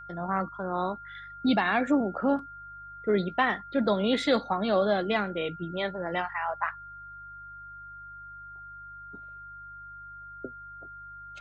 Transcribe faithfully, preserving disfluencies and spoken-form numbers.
的话，可能一百二十五克，就是一半，就等于是黄油的量得比面粉的量还要大。